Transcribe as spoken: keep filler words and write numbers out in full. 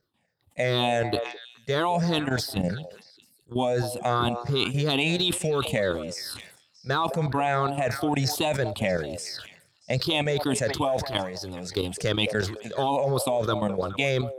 And Darrell Henderson was on, he had eighty-four carries. Malcolm Brown had forty-seven carries. And Cam Akers had twelve carries in those games. Cam Akers, all, almost all of them were in one game.